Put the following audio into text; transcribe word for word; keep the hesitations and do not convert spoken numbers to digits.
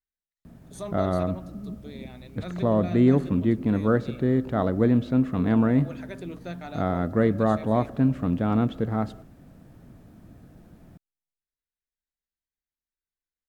Uh, Mister Claude Beal from Duke University, Tyler Williamson from Emory, uh, Gray Brock Lofton from John Umstead Hospital.